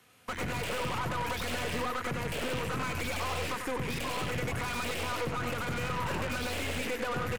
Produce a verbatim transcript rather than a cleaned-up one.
Recognize you, but I don't recognize you. I recognize the skills. I might be an artist, but still keep on. Every time on your count is under a mill. The melody, the melody,